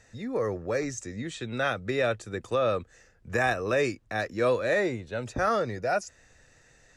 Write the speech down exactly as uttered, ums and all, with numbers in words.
You are wasted. You should not be out to the club that late at your age. I'm telling you, that's